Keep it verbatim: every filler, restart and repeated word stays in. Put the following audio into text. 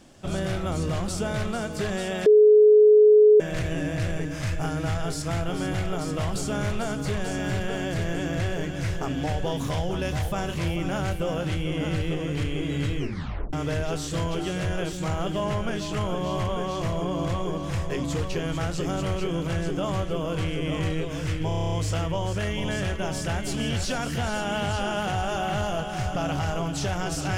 من الله سنته أنا أصغر من الله سنته اما با خالق فرقی نداری به از تو گرفت مقامش رو ای تو که مظهر رو داداری ما سوا بین دستت میچرخد بر هر آنچه هست